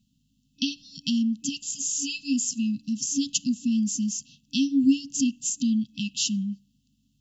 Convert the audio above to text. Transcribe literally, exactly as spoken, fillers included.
M O M takes a serious view of such offences and will take stern action.